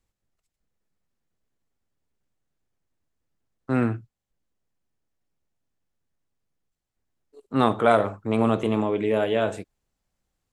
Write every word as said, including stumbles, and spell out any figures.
Mm, no, claro, ninguno tiene movilidad ya, así.